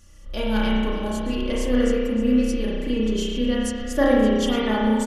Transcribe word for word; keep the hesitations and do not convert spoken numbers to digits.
M I M Port Moresby, as well as a community of P N G students studying in China.